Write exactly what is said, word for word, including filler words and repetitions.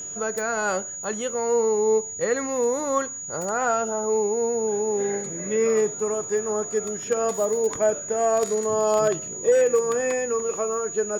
בקר אל יראו אל מול ההוא. תמיד תורתנו הקדושה ברוך אתה אדוני אלוהינו מלחנו שנתן